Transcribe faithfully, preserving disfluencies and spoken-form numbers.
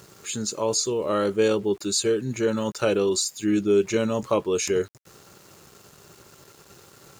Options also are available to certain journal titles through the journal publisher.